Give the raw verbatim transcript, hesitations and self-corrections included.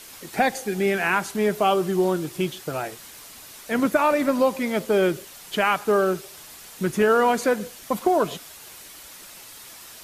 He texted me and asked me if I would be willing to teach tonight. And without even looking at the chapter material, I said, of course.